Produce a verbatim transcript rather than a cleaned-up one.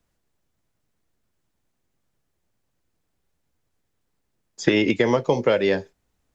Sí, ¿y qué más comprarías?